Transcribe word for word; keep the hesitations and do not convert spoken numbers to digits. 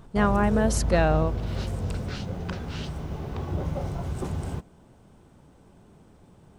Now I must go.